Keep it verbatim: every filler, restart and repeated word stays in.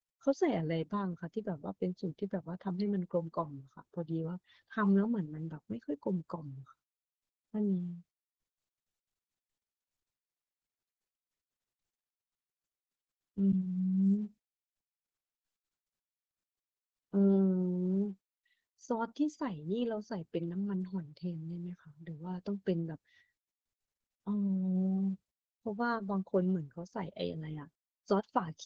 เขาใส่อะไรบ้างคะที่แบบว่าเป็นสูตรที่แบบว่าทำให้มันกลมกล่อมอะค่ะพอดีว่าทำแล้วเหมือนมันแบบไม่ค่อยกลมกล่อมอะค่ะอันนี้อืมอืมซอสที่ใส่นี่เราใส่เป็นน้ำมันหอยแทนได้ไหมคะหรือว่าต้องเป็นแบบอ๋อเพราะว่าบางคนเหมือนเขาใส่ไอ้อะไรอะซอสฝา